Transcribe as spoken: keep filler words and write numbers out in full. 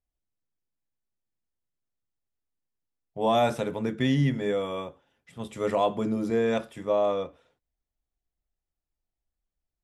Ouais, ça dépend des pays, mais euh, je pense que tu vas genre à Buenos Aires, tu vas. euh,